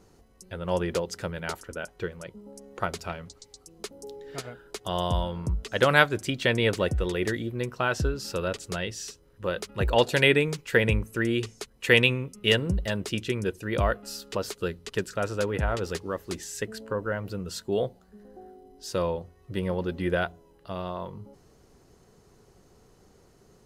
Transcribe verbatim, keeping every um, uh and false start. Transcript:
and then all the adults come in after that during like prime time. Okay. Um, I don't have to teach any of like the later evening classes, so that's nice. But like alternating, training three, training in and teaching the three arts plus the kids classes that we have is like roughly six programs in the school. So being able to do that, um,